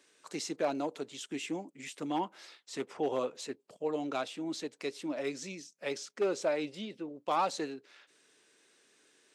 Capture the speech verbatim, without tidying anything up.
participer à notre discussion, justement, c'est pour euh, cette prolongation, cette question existe. Est-ce que ça existe ou pas? C'est